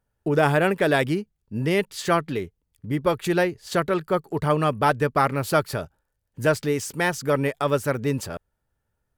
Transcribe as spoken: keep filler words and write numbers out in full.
उदाहरणका लागि, नेट सटले विपक्षीलाई सटलकक उठाउन बाध्य पार्न सक्छ, जसले स्म्यास गर्ने अवसर दिन्छ।